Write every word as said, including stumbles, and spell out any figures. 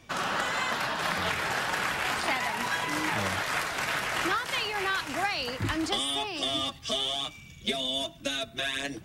Seven. Yeah. Not that you're not great. I'm just saying. You're the man.